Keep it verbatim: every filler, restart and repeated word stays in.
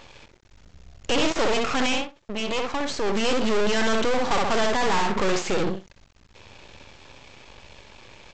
এই ছবিখনে বিদেশৰ সোভিয়েট ইউনিয়নতো সফলতা লাভ কৰিছিল।